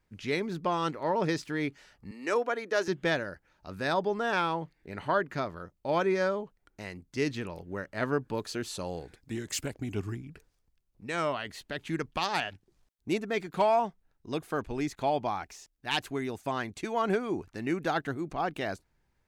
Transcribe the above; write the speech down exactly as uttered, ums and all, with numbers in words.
James Bond Oral History, Nobody Does It Better. Available now in hardcover, audio, and digital, wherever books are sold. Do you expect me to read? No, I expect you to buy it. Need to make a call? Look for a police call box. That's where you'll find Two on Who, the new Doctor Who podcast.